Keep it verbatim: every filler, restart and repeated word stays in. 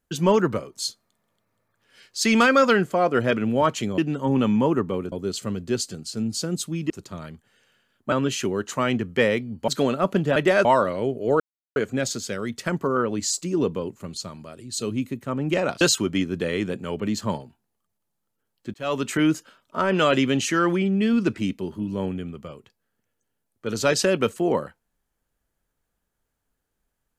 motorboats. See, my mother and father had been watching. Didn't own a motorboat at all this from a distance, and since we did at the time, on the shore trying to beg, going up and down, my dad borrow or, if necessary, temporarily steal a boat from somebody so he could come and get us. This would be the day that nobody's home. To tell the truth, I'm not even sure we knew the people who loaned him the boat. But as I said before,